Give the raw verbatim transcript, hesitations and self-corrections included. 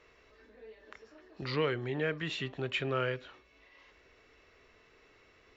джой меня бесить начинает